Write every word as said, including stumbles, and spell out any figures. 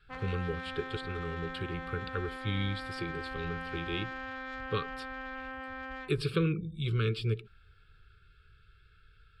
come and watched it just in a normal two D print. I refuse to see this film in three D. But it's a film you've mentioned, like,